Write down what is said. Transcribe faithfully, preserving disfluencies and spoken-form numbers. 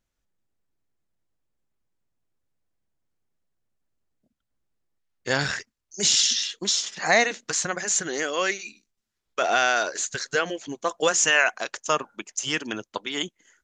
يا اخي، مش مش عارف، بس انا بحس ان الاي اي بقى استخدامه في نطاق واسع اكتر بكتير من الطبيعي.